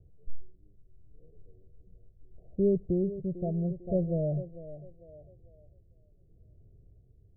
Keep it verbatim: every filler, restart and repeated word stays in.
Все песни по Муз ТВ.